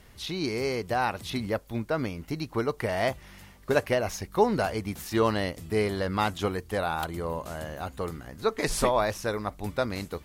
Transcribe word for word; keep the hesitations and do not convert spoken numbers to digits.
e darci gli appuntamenti di quello che è quella che è la seconda edizione del Maggio Letterario eh, a Tolmezzo, che so sì. essere un appuntamento